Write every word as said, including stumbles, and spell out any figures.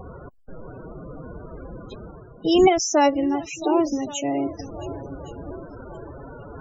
Имя Савина что означает?